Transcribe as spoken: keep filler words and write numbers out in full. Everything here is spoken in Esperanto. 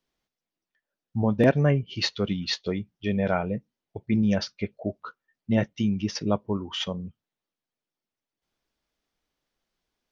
Modernaj historiistoj ĝenerale opinias ke Cook ne atingis la poluson.